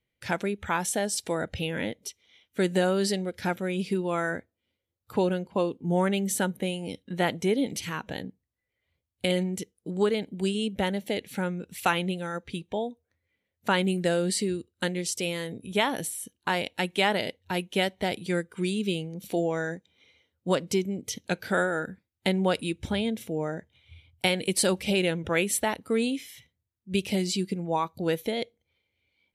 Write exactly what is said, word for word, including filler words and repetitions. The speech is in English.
recovery process for a parent, for those in recovery who are, quote unquote, mourning something that didn't happen. And wouldn't we benefit from finding our people, finding those who understand, yes, I, I get it. I get that you're grieving for what didn't occur and what you planned for. And it's okay to embrace that grief because you can walk with it.